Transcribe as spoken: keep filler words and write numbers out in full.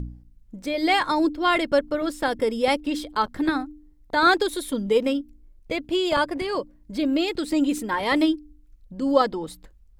जेल्लै अऊं थुआढ़े पर भरोसा करियै किश आखनां तां तुस सुनदे नेईं ते फ्ही आखदे ओ जे में तुसें गी सनाया नेईं। दूआ दोस्त